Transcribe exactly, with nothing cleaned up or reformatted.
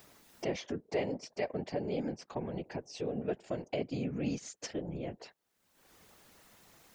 Der Student der Unternehmenskommunikation wird von Eddie Reese trainiert.